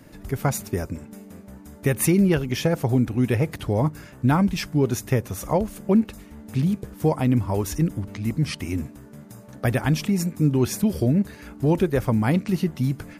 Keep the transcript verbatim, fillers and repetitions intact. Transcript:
gefasst werden. Der zehnjährige Schäferhund Rüde Hector nahm die Spur des Täters auf und blieb vor einem Haus in Utlieben stehen. Bei der anschließenden Durchsuchung wurde der vermeintliche Dieb